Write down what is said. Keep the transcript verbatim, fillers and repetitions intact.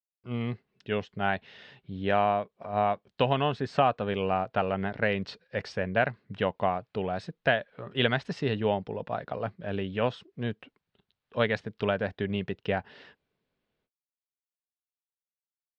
Mm, just näin. Ja äh, tuohon on siis saatavilla tällainen range extender, joka tulee sitten ilmeisesti siihen juonpullopaikalle. Eli jos nyt oikeasti tulee tehtyä niin pitkiä